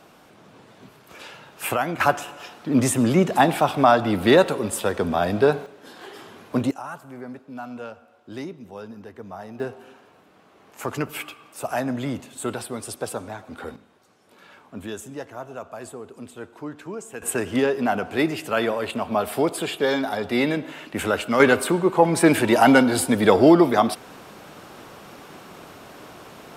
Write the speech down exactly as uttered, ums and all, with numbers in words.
Frank hat in diesem Lied einfach mal die Werte unserer Gemeinde und die Art, wie wir miteinander leben wollen in der Gemeinde, verknüpft zu einem Lied, sodass wir uns das besser merken können. Und wir sind ja gerade dabei, so unsere Kultursätze hier in einer Predigtreihe euch nochmal vorzustellen, all denen, die vielleicht neu dazugekommen sind. Für die anderen ist es eine Wiederholung. Wir haben es